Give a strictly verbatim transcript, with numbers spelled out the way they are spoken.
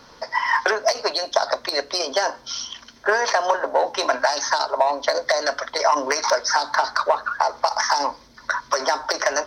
หรือไอ้ก็ยังจัดกับพี่พี่อย่าง cứ ta muốn bố kia mình đang sợ là bong chẳng tên là bật đi ông lấy tội sao thật quá thật bạ sang bởi nhằm bị cái